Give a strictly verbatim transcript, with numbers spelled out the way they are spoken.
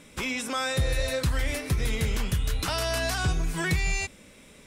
He's my everything.